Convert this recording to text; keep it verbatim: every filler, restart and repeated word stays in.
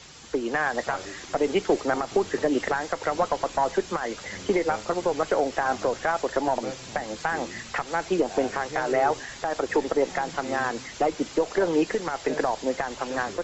ปีหน้านะครับประเด็นที่ถูกนำมาพูดถึงกันอีกครั้งก็เพราะว่ากกต.ชุดใหม่ที่ได้รับพระบรมราชโองการโปรดเกล้าโปรดกระหม่อมแต่งตั้งทำหน้าที่อย่างเป็นทางการแล้วได้ประชุมเตรียมการทำงานและหยิบยกเรื่องนี้ขึ้นมาเป็นกรอบในการทำงาน